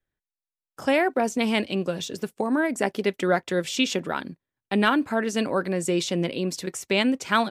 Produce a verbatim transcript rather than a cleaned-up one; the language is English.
Claire Bresnahan English is the former executive director of She Should Run, a nonpartisan organization that aims to expand the talent